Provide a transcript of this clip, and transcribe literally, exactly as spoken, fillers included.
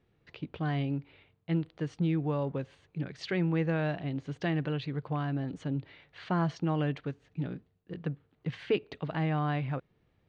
to keep playing in this new world with, you know, extreme weather and sustainability requirements and fast knowledge with, you know, the effect of A I, how